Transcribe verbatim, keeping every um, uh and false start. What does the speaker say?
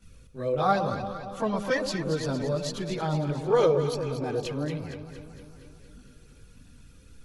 Rhode Island, from a fancy resemblance to the island of Rhodes in the Mediterranean.